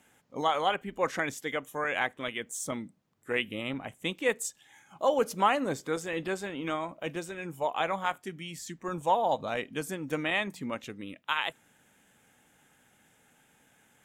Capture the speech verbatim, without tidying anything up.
a lot, a lot of people are trying to stick up for it, acting like it's some great game. I think it's, oh, it's mindless. Doesn't it? Doesn't you know? It doesn't involve. I don't have to be super involved. I, it doesn't demand too much of me. I.